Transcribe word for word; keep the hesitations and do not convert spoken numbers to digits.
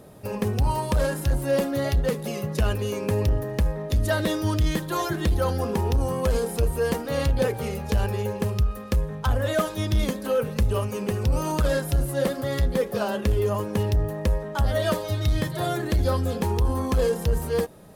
Kunu eseseme de kichaningun, kichaningun itori jongunu eseseme de kichaningun. Areyongini itori jongini u eseseme de kareyongini. Areyongini itori jongini u eseseme.